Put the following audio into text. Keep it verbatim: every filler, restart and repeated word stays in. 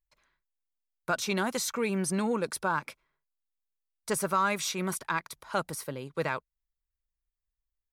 But she neither screams nor looks back. To survive, she must act purposefully, without